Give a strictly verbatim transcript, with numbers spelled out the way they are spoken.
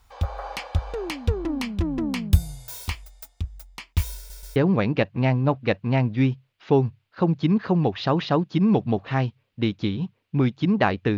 Chéo ngoãn gạch ngang ngọc gạch ngang duy, phone không chín không một sáu sáu chín một một hai, địa chỉ mười chín Đại Từ,